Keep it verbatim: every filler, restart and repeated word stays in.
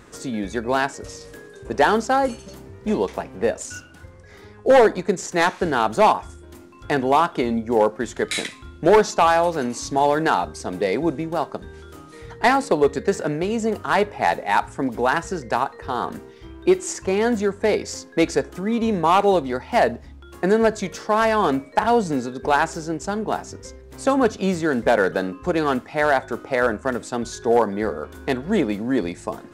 to use your glasses. The downside? You look like this. Or you can snap the knobs off and lock in your prescription. More styles and smaller knobs someday would be welcome. I also looked at this amazing iPad app from glasses dot com. It scans your face, makes a three D model of your head, and then lets you try on thousands of glasses and sunglasses. So much easier and better than putting on pair after pair in front of some store mirror, and really, really fun.